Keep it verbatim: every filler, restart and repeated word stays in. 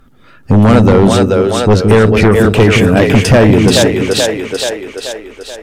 And one of those, one of those was air purification. I can tell you this.